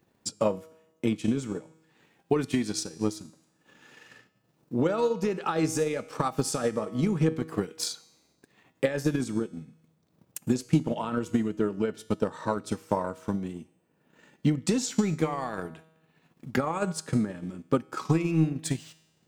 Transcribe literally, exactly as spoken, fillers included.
of ancient Israel. What does Jesus say? Listen. Well did Isaiah prophesy about you hypocrites, as it is written, this people honors me with their lips, but their hearts are far from me. You disregard God's commandment, but cling to